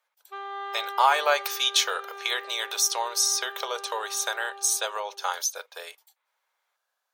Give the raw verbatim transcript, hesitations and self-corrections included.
An eye-like feature appeared near the storm's circulatory center several times that day.